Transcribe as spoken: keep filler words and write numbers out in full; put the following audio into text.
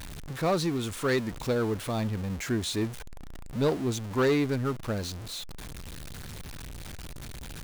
Because he was afraid that Claire would find him intrusive, Milt was grave in her presence.